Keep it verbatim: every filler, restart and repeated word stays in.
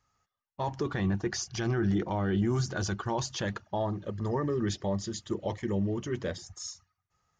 Optokinetics generally are used as a cross-check on abnormal responses to oculomotor tests.